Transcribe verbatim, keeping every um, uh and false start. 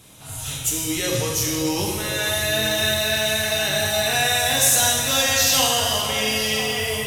توی هجوم سنگای شامی